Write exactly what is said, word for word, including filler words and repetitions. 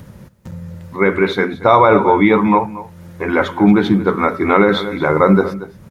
Representaba el gobierno en las cumbres internacionales y las grandes